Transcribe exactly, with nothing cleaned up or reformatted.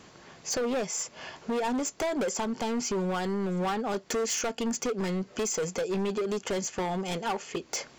So yes, we understand that sometimes you want one or two striking statement pieces that immediately transform an outfit.